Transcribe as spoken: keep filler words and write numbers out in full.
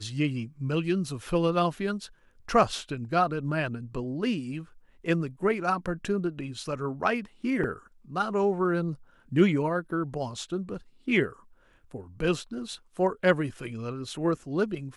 ye millions of Philadelphians, trust in God and man and believe in the great opportunities that are right here, not over in New York or Boston, but here, for business, for everything that is worth living